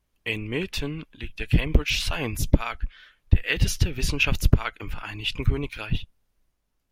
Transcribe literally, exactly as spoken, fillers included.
In Milton liegt der Cambridge Science Park, der älteste Wissenschaftspark im Vereinigten Königreich.